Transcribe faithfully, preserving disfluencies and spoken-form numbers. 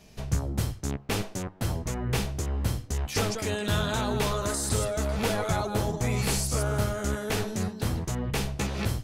Drunk and I wanna slurp where I won't be spurned.